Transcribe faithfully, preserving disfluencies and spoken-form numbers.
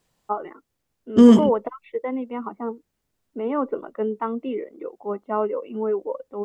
漂亮。嗯，不过嗯我当时在那边好像没有怎么跟当地人有过交流，因为我都